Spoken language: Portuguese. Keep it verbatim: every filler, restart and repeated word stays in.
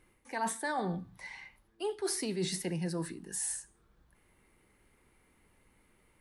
que elas são impossíveis de serem resolvidas.